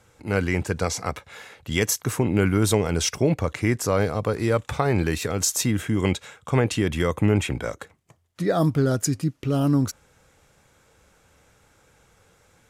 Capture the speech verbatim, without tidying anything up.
Er lehnte das ab. Die jetzt gefundene Lösung eines Strompakets sei aber eher peinlich als zielführend, kommentiert Jörg Münchenberg. Die Ampel hat sich die Planungs